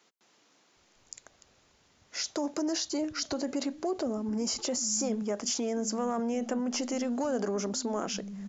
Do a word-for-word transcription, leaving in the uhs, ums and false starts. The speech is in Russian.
что подожди что то перепутала мне сейчас семь я точнее назвала мне это мы четыре года дружим с машей